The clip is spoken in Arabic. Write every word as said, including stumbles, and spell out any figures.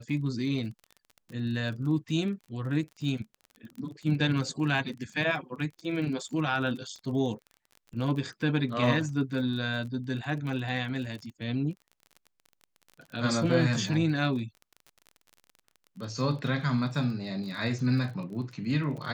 في جزئين، البلو تيم والريد تيم. البلو تيم ده المسؤول عن الدفاع، والريد تيم المسؤول على الاختبار، ان هو بيختبر الجهاز اه ضد ال... ضد الهجمة اللي هيعملها دي، فاهمني؟ بس انا هم فاهم اه. منتشرين قوي. بس هو التراك عامة يعني عايز منك مجهود كبير،